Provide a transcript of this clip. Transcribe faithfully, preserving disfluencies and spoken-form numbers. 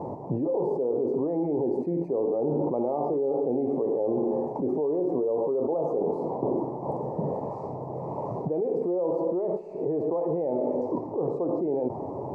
Joseph is bringing his two children, Manasseh and Ephraim, before Israel for the blessings. Then Israel stretched his right hand, verse thirteen, and